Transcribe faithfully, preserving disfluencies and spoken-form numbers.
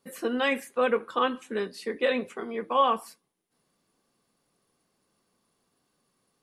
It's a nice vote of confidence you're getting from your boss.